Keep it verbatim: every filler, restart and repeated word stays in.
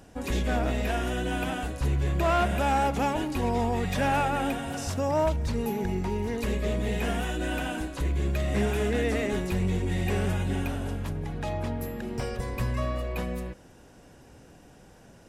Kwa baba mmoja sote.